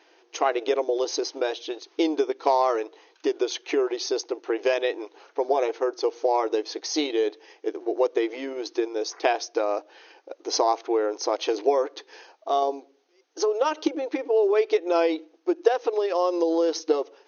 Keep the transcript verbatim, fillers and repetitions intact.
trying to get a malicious message into the car, and did the security system prevent it? And from what I've heard so far, they've succeeded. It, what they've used in this test, uh, the software and such, has worked. Um, so not keeping people awake at night, but definitely on the list of